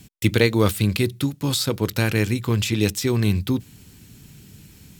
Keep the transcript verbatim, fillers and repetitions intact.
Ti prego affinché tu possa portare riconciliazione in tutti